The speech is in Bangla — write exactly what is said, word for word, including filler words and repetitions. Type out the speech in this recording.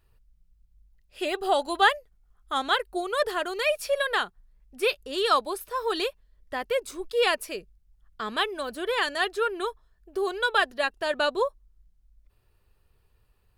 হে ভগবান! আমার কোনও ধারণাই ছিল না যে এই অবস্থা হলে তাতে ঝুঁকি আছে। আমার নজরে আনার জন্য ধন্যবাদ ডাক্তারবাবু।